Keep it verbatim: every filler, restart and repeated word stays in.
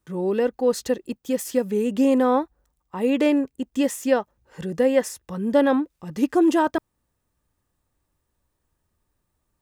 Roller coaster इत्यस्य वेगेन Aiden इत्यस्य हृदयस्पन्दनम् अधिकं जातम्।